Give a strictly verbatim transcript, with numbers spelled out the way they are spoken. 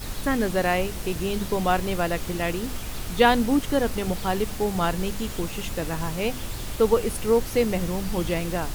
سا نظر آئے کہ گیند کو مارنے والا کھلاڑی جان بوجھ کر اپنے مخالف کو مارنے کی کوشش کر رہا ہے تو وہ اسٹروک سے محروم ہو جائیں گا۔